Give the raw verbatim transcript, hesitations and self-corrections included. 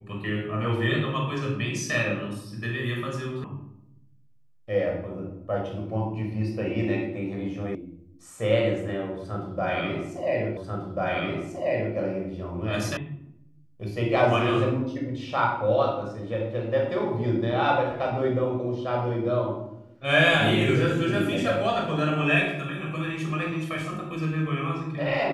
Porque, a meu ver, é uma coisa bem séria, não se deveria fazer uso não. É, quando a partir do ponto de vista aí, né, que tem religiões sérias, né, o Santo Daime é É, sério, o Santo Daime é é, sério aquela religião, não é é? sério. Eu sei que às vezes é Olha, motivo de chacota, você já, já deve ter ouvido, né? Ah, vai ficar doidão com o chá doidão. é, aí, eu já, eu já fiz E chacota quando era moleque também, né? Quando a gente é moleque, a gente faz tanta coisa vergonhosa que. é,